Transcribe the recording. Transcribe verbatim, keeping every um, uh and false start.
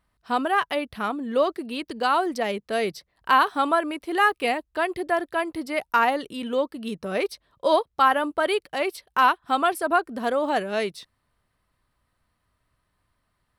हमरा एहिठाम लोकगीत गाओल जाइत अछि आ हमर मिथिलाकेँ कण्ठ दर कण्ठ जे आयल ई लोकगीत अछि ओ पारम्परिक अछि आ हमरसभक धरोहर अछि।